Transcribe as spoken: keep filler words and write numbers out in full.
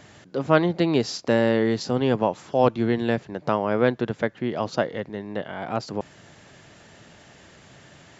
The funny thing is there is only about four durian left in the town. I went to the factory outside and then I asked about